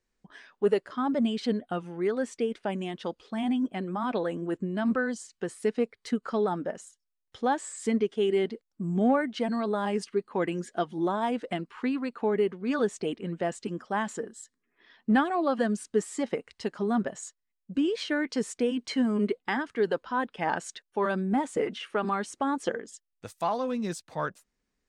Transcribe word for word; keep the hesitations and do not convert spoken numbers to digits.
with a combination of real estate financial planning and modeling with numbers specific to Columbus, plus syndicated, more generalized recordings of live and pre-recorded real estate investing classes, not all of them specific to Columbus. Be sure to stay tuned after the podcast for a message from our sponsors. The following is part